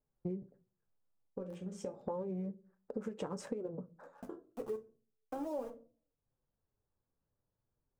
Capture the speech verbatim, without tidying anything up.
鱼或者什么小黄鱼，都是炸脆了吗？然后